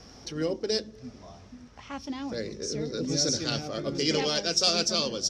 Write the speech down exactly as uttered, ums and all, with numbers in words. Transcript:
To reopen it? Half an hour, Sorry, sir. It was in a half hour. Okay, you know what? That's all. That's all it was.